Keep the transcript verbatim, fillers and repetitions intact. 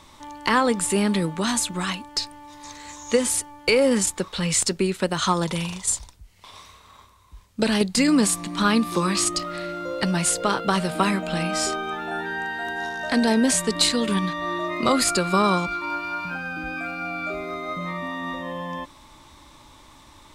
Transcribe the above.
Alexander was right. This is the place to be for the holidays. But I do miss the pine forest and my spot by the fireplace. And I miss the children most of all.